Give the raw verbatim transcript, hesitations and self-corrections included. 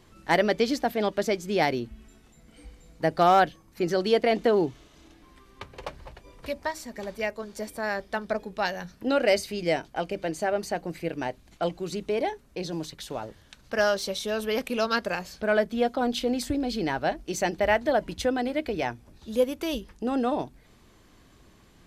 Ara mateix està fent el passeig diari. D'acord, fins al dia trenta-u. Què passa que la tia Conxa està tan preocupada? No res, filla. El que pensàvem s'ha confirmat. El cosí Pere és homosexual. Però si això es veia a quilòmetres. Però la tia Conxa ni s'ho imaginava i s'ha enterat de la pitjor manera que hi ha. Li ha dit ell? No, no.